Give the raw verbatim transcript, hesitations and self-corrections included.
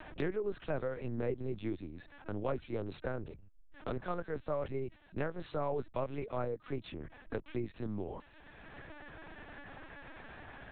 Deirdre was clever in maidenly duties and wifely understanding. And Connachar thought he never saw with bodily eye a creature that pleased him more.